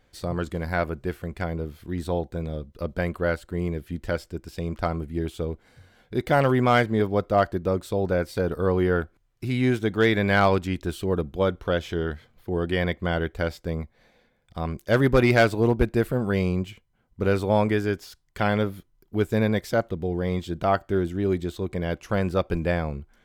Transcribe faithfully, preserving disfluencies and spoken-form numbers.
Summer's going to have a different kind of result than a, a bent grass green if you test at the same time of year. So it kind of reminds me of what Doctor Doug Soldat said earlier. He used a great analogy to sort of blood pressure for organic matter testing. Um, everybody has a little bit different range, but as long as it's kind of within an acceptable range, the doctor is really just looking at trends up and down.